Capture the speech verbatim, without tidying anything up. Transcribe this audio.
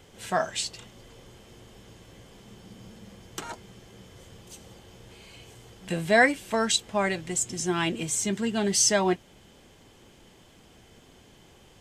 first. The very first part of this design is simply going to sew in